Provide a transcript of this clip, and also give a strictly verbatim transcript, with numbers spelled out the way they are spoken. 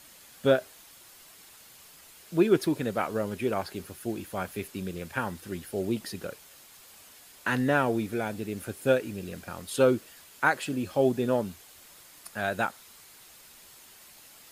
But we were talking about Real Madrid asking for forty-five, fifty million pounds three, four weeks ago. And now we've landed him for thirty million pounds. So actually holding on uh, that